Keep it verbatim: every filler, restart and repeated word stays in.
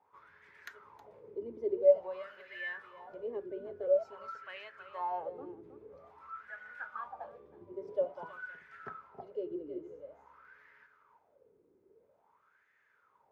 ini bisa digoyang-goyang gitu ya. Jadi H P-nya taruh sini supaya tidak apa? Itu contoh. Jadi kayak gini guys.